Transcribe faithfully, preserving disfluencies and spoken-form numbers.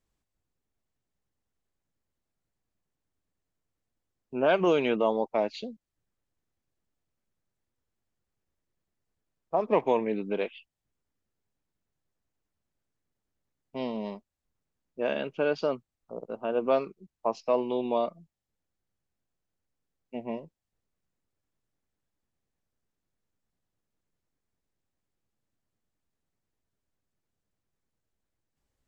Nerede oynuyordu Amokachi? Santrafor muydu direkt? Hmm. Ya enteresan. Ee, Hani ben Pascal Nouma. Hı hı.